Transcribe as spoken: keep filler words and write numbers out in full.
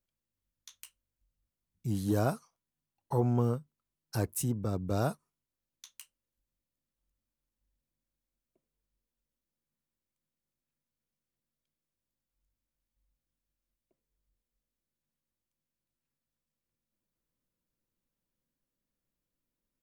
ìyá, ọmọ àti bàbá.